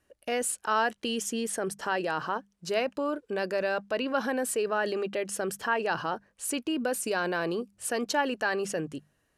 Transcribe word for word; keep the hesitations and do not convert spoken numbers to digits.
एस्.आर्.टी.सी. संस्थायाः जयपुर नगर परिवहन सेवा लिमिटेड् संस्थायाः सिटी बस् यानानि सञ्चालितानि सन्ति।